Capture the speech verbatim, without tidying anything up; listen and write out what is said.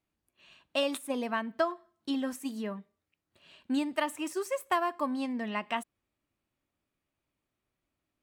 Él se levantó y lo siguió. Mientras Jesús estaba comiendo en la casa